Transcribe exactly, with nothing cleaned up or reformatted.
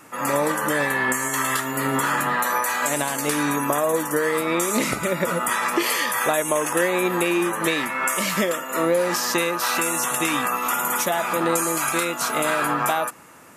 More green. And I need more green. Like more green need me. Real shit, shit's deep. Trapping in this bitch and about